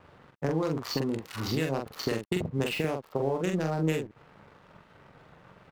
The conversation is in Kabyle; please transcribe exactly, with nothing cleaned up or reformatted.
Awal-nsen ziɣ ɣef tsertit maca ɣef tɣuri neɣ anadi.